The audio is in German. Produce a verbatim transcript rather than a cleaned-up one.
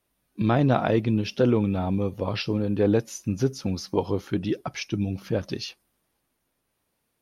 Meine eigene Stellungnahme war schon in der letzten Sitzungswoche für die Abstimmung fertig.